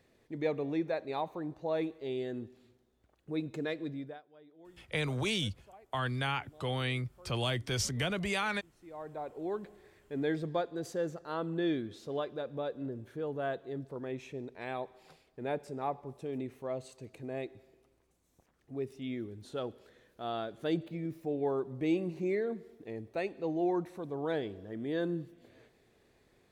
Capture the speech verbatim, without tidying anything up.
You'll be able to leave that in the offering plate, and we can connect with you that way. Or you and we are not going to like this. I'm going to be honest. C R dot org, and there's a button that says I'm new. Select that button and fill that information out, and that's an opportunity for us to connect with you. And so uh, thank you for being here, and thank the Lord for the rain. Amen.